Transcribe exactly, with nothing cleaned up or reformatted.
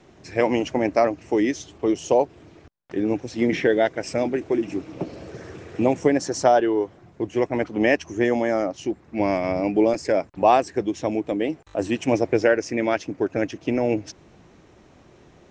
realmente comentaram que foi isso, foi o sol. Ele não conseguiu enxergar a caçamba e colidiu. Não foi necessário o deslocamento do médico, veio uma, uma ambulância básica do SAMU também. As vítimas, apesar da cinemática importante aqui, não